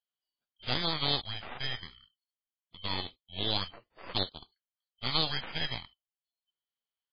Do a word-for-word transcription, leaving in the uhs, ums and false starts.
When are not receiving the Lord's Supper? They're not receiving it.